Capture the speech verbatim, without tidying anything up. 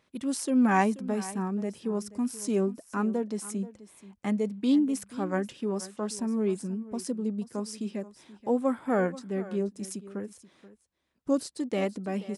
It was surmised by some that he was concealed under the seat and that being discovered he was for some reason, possibly because he had overheard their guilty secrets, put to death by his